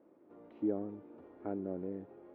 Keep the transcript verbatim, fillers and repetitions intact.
کیان، حنانه